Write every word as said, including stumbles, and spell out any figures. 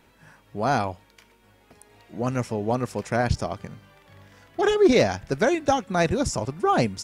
Wow. Wonderful, wonderful trash talking. What have we here? The very dark knight who assaulted Rhymes.